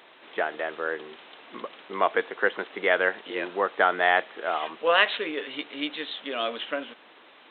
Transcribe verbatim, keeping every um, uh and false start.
John Denver and Muppets A Christmas Together. Yeah. You worked on that. Um, well, actually, he he just, you know, I was friends with